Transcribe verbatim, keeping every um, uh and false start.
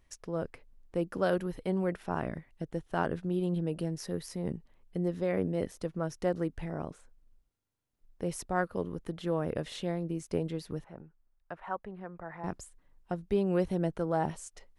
look, they glowed with inward fire at the thought of meeting him again so soon, in the very midst of most deadly perils. They sparkled with the joy of sharing these dangers with him, of helping him perhaps, of being with him at the last,